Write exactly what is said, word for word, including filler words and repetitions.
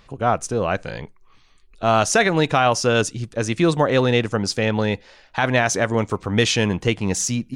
Well, God, still, I think. Uh, secondly, Kyle says, he, as he feels more alienated from his family, having to ask everyone for permission and taking a seat